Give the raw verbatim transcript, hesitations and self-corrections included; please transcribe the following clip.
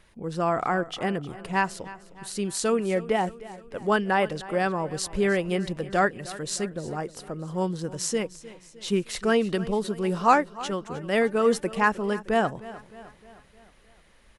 was our arch-enemy, Castle, who seemed so near death that one night as Grandma was peering into the darkness for signal lights from the homes of the sick, she exclaimed impulsively, "Hark, children, there goes the Catholic bell."